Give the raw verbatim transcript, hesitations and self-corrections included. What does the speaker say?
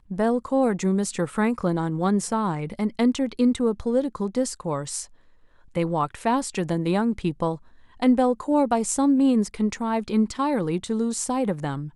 Belcour drew Mister Franklin on one side and entered into a political discourse. They walked faster than the young people, and Belcour by some means contrived entirely to lose sight of them.